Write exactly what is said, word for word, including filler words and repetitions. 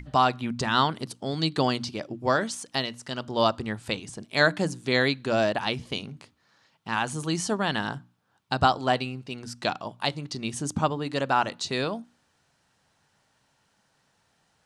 bog you down. It's only going to get worse, and it's going to blow up in your face. And Erika's very good, I think, as is Lisa Rinna, about letting things go. I think Denise is probably good about it too.